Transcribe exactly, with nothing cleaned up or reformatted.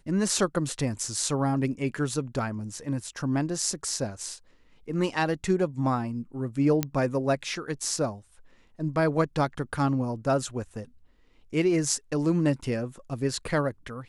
In the circumstances surrounding Acres of Diamonds and its tremendous success, in the attitude of mind revealed by the lecture itself and by what Doctor Conwell does with it, it is illuminative of his character,